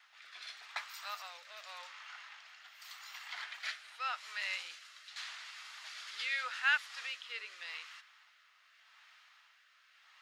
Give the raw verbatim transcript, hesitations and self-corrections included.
Uh-oh, uh-oh. Fuck me. You have to be kidding me.